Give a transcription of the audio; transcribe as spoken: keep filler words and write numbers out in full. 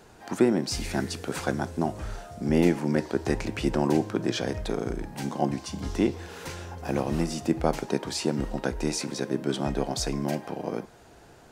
Vous pouvez, même s'il fait un petit peu frais maintenant, mais vous mettre peut-être les pieds dans l'eau peut déjà être d'une grande utilité. Alors n'hésitez pas peut-être aussi à me contacter si vous avez besoin de renseignements pour